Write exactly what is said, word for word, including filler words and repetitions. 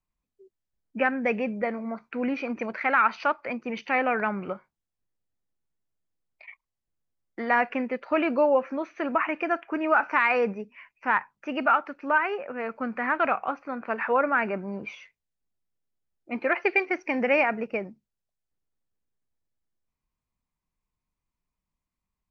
جامده جدا، وما تطوليش. انت متخيله على الشط انت مش طايله الرمله، لكن تدخلي جوه في نص البحر كده تكوني واقفه عادي، فتيجي بقى تطلعي. آه، كنت هغرق اصلا، فالحوار ما عجبنيش. انت روحتي فين في اسكندريه قبل كده؟